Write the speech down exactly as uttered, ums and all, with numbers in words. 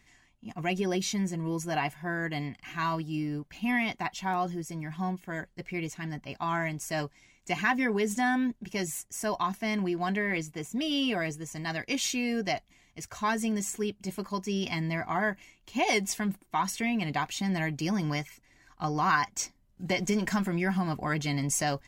you know, regulations and rules that I've heard, and how you parent that child who's in your home for the period of time that they are. And so to have your wisdom, because so often we wonder, is this me, or is this another issue that is causing the sleep difficulty? And there are kids from fostering and adoption that are dealing with a lot that didn't come from your home of origin. And so